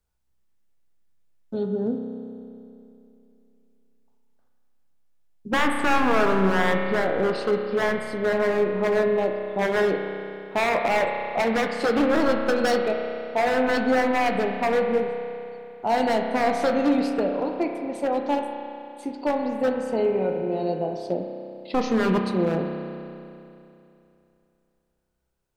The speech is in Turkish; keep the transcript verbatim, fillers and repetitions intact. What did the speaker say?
Hı hı. Ben sanmıyorum ya. Tra- e, şey, Prens ve Hava, Hava, Hava, Hava, ay bak söylemeyi unuttum bir dakika. Hava Medya vardır. Hava Aynen, tamam söyledim işte. O pek mesela o tarz sitcom dizilerini sevmiyorum ya nedense. Hiç hoşuma gitmiyor.